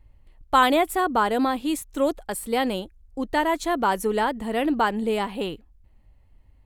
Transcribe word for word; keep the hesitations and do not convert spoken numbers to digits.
पाण्याचा बारमाही स्त्रोत असल्याने उताराच्या बाजूला धरण बांधले आहे.